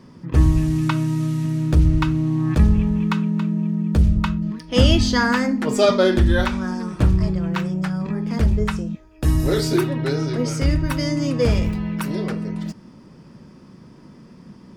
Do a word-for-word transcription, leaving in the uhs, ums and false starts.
Hey, Sean. What's up, baby girl? Well, I don't really know. We're kind of busy. We're super busy. We're baby. super busy, babe.